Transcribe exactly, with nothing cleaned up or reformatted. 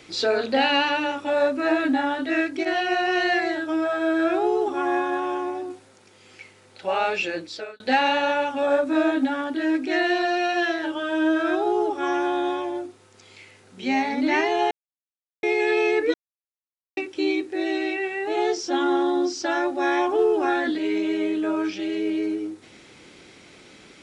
Soldats revenant de guerre, hurrah! Trois jeunes soldats revenant de guerre, hurrah! Bien aimés, bien équipés, et sans savoir où aller loger.